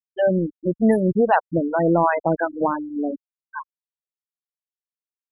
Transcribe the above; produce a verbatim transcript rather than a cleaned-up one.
เริ่มนิดนึงที่แบบเหมือนลอยๆตอนกลางวันเลย